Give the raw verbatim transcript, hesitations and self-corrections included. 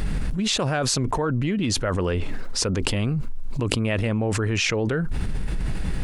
"We shall have some court beauties, Beverly," said the king, looking at him over his shoulder.